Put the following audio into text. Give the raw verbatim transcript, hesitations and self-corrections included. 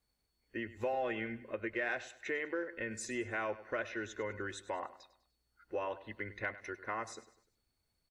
the volume of the gas chamber and see how pressure is going to respond while keeping temperature constant.